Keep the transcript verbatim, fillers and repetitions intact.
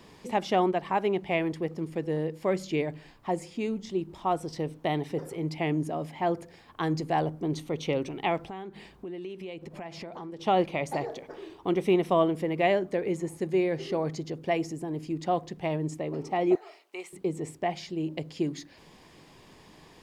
have shown that having a parent with them for the first year has hugely positive benefits in terms of health and development for children. Our plan will alleviate the pressure on the childcare sector. Under Fianna Fáil and Fine Gael, there is a severe shortage of places, and if you talk to parents, they will tell you this is especially acute.